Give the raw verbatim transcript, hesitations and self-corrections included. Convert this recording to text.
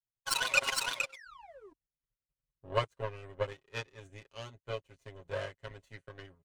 What's going on, everybody? It is the Unfiltered Single Dad coming to you from a